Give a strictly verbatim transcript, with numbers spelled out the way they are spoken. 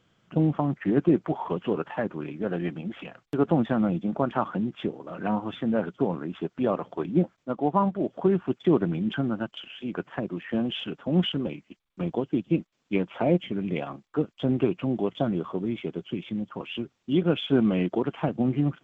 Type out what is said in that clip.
中方绝对不合作的态度也越来越明显。这个动向呢已经观察很久了，然后现在是做了一些必要的回应。那国防部恢复旧的名称呢，它只是一个态度宣示。同时美美国最近也采取了两个针对中国战略核威胁的最新的措施，一个是美国的太空军